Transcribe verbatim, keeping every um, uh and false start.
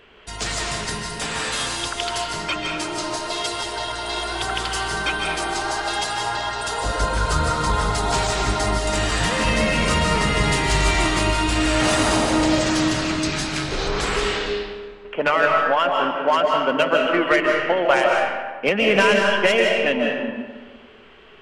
Kennard Swanson, Swanson, the number two rated fullback in the United States, and